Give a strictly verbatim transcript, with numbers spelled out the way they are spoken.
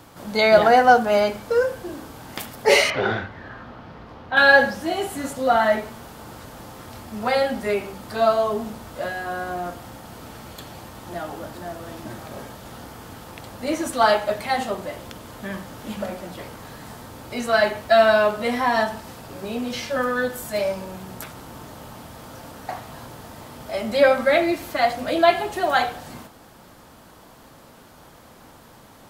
There yeah. a little bit. uh, this is like when they go. Uh, no, no, no. This is like a casual day mm. in my country. It's like uh, they have mini shirts and and they are very fashionable. In my country, like